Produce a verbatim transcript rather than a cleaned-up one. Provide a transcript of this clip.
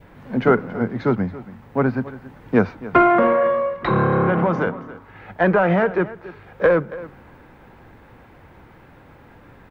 Uh, excuse me. What is it? Yes. That was it. And I had a... a